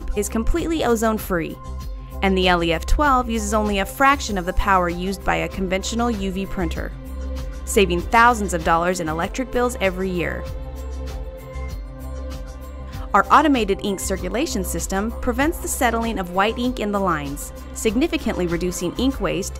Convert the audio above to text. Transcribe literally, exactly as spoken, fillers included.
is completely ozone-free, and the L E F twelve uses only a fraction of the power used by a conventional U V printer, saving thousands of dollars in electric bills every year. Our automated ink circulation system prevents the settling of white ink in the lines, significantly reducing ink waste